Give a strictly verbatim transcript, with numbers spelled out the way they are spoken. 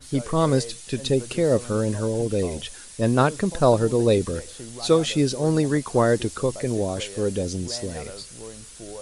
He promised to take care of her in her old age, and not compel her to labor, so she is only required to cook and wash for a dozen slaves.